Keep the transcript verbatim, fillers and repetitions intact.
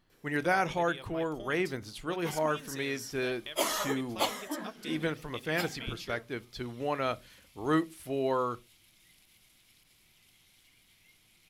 when you're that hardcore Ravens, it's really hard for me to to even from a fantasy perspective to want to root for